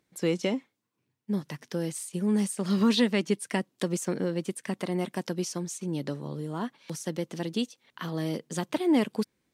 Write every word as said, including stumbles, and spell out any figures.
Pracujete? No tak to je silné slovo, že vedecká, to by som, vedecká trenérka, to by som si nedovolila o sebe tvrdiť, ale za trenérku